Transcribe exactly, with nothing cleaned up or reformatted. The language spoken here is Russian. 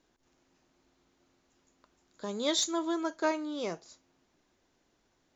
конечно вы наконец